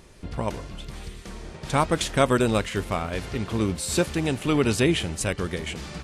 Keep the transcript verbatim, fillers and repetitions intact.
problems. Topics covered in Lecture five include sifting and fluidization segregation,